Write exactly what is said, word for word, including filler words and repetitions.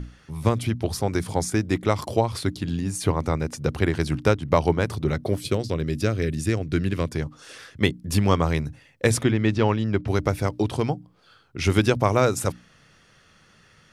vingt-huit pour cent des Français déclarent croire ce qu'ils lisent sur Internet, d'après les résultats du baromètre de la confiance dans les médias réalisé en deux mille vingt et un. Mais dis-moi Marine, est-ce que les médias en ligne ne pourraient pas faire autrement ? Je veux dire par là, ça...